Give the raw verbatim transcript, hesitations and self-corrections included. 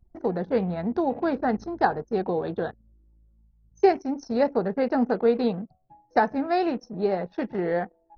所得税年度汇算清缴的结果为准。现行企业所得税政策规定，小型微利企业是指